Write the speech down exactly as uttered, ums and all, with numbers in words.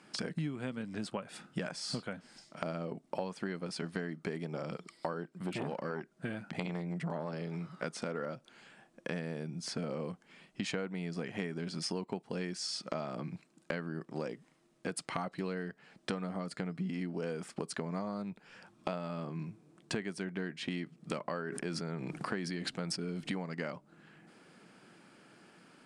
sick. You, him, and his wife? Yes. Okay. Uh, all three of us are very big into art, visual yeah. art, yeah. painting, drawing, et cetera. And so he showed me, he's like, hey, there's this local place, um, every, like, it's popular, don't know how it's going to be with what's going on, um, tickets are dirt cheap, the art isn't crazy expensive, do you want to go?